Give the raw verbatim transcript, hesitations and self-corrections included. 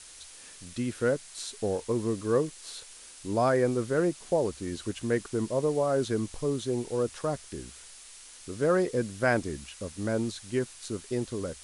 Defects or overgrowths lie in the very qualities which make them otherwise imposing or attractive, the very advantage of men's gifts of intellect